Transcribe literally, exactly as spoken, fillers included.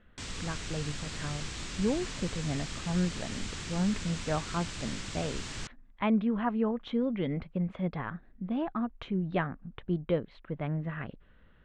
Black Lady Fatal, you're sitting in a convent won't make your husband safe. And you have your children to consider. They are too young to be dosed with anxiety.